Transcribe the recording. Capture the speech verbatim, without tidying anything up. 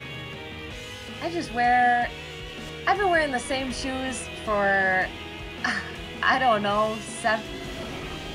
I just wear... I've been wearing the same shoes for, I don't know, seven,